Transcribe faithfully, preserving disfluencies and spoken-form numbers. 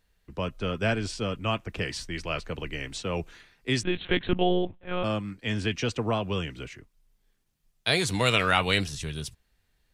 But uh, that is uh, not the case these last couple of games. So is this fixable? Um, and is it just a Rob Williams issue? I think it's more than a Rob Williams issue at this point.